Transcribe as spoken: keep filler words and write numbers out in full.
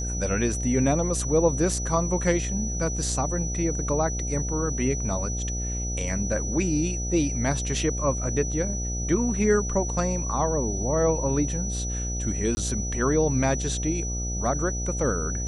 that it is the unanimous will of this convocation that the sovereignty of the Galactic Emperor be acknowledged, and that we, the Mastership of Aditya, do here proclaim our loyal allegiance to His Imperial Majesty Roderick the Third.